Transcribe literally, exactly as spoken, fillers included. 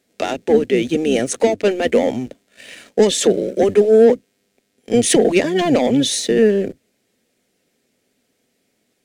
både gemenskapen med dem och så. Och då såg jag en annons